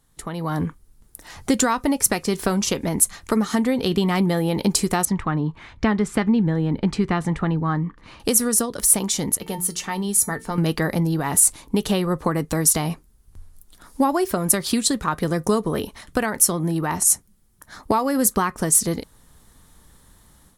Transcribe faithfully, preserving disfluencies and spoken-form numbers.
twenty-one. The drop in expected phone shipments from one hundred eighty-nine million in two thousand twenty down to seventy million in two thousand twenty-one is a result of sanctions against the Chinese smartphone maker in the U S, Nikkei reported Thursday. Huawei phones are hugely popular globally, but aren't sold in the U S. Huawei was blacklisted